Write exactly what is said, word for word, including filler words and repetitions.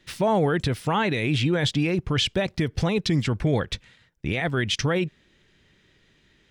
Forward to Friday's U S D A Prospective Plantings Report. The average trade